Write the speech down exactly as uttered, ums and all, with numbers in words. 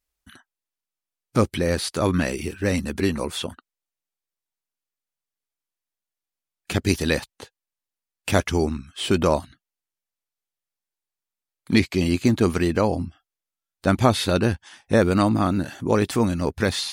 Uppläst av mig, Reine Brynolfsson. Kapitel ett. Khartoum, Sudan. Nyckeln gick inte att vrida om. Den passade, även om han varit tvungen att pressa